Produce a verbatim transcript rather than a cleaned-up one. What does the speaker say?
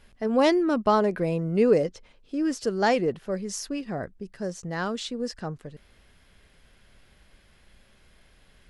And when Mabanagrain knew it, he was delighted for his sweetheart, because now she was comforted.